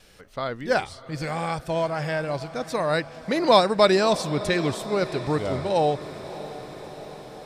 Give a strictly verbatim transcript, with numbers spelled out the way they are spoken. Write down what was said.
Like five years. Yeah. He's like, oh, I thought I had it. I was like, that's all right. Meanwhile, everybody else is with Taylor Swift at Brooklyn yeah. Bowl.